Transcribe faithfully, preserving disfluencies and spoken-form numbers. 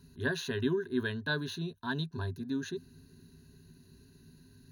ह्या शॅड्युल्ड इव्हॅन्टाविशीं आनीक म्हायती दिवशीत?